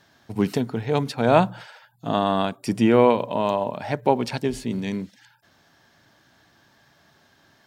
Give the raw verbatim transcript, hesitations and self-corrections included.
물탱크를 헤엄쳐야 어, 드디어 어, 해법을 찾을 수 있는